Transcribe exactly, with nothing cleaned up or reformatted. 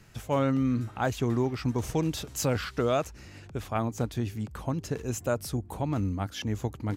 vollem archäologischen Befund zerstört. Wir fragen uns natürlich, wie konnte es dazu kommen? Max Schneevogt, man